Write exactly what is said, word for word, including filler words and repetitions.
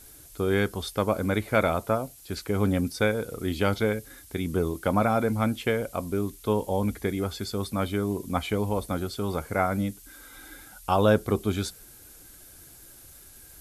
To je postava Emericha Ratha, českého Němce, lyžaře, který byl kamarádem Hanče a byl to on, který vlastně se ho snažil, našel ho a snažil se ho zachránit, ale protože